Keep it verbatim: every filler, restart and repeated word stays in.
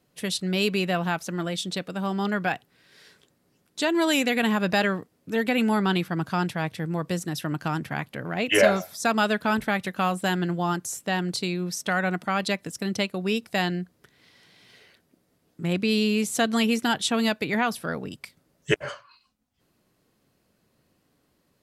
Trish, maybe they'll have some relationship with the homeowner, but generally they're going to have a better, they're getting more money from a contractor, more business from a contractor, right? Yeah. So if some other contractor calls them and wants them to start on a project that's going to take a week, then maybe suddenly he's not showing up at your house for a week. Yeah.